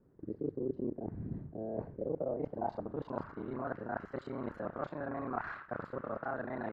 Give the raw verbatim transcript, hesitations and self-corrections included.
Присутствует ученика. Jer upravo vi ste naša budućnost i morate znati sve činjenice o prošlim vremenima, kako su upravo ta vremena